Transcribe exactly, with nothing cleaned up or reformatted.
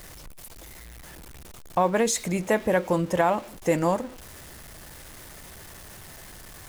Obra escrita per a contralt, tenor.